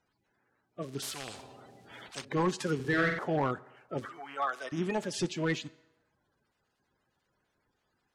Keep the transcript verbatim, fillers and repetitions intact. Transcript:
of the soul that goes to the very core of who we are, that even if a situation